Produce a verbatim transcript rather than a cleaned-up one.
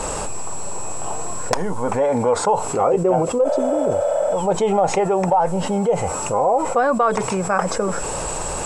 Vem engrossou? Não, deu muito leitinho. Eu botei de manhã cedo um balde de enchim desse. Ó. Põe o balde aqui, Varra, deixa eu...